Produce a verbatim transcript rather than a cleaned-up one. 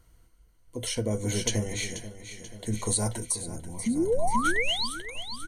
Potrzeba wyrzeczenia się, tylko za te ceny można odkupić to wszystko.